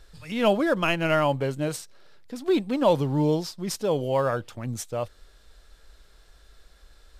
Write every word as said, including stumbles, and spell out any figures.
you know, we were minding our own business because we, we know the rules. We still wore our twin stuff.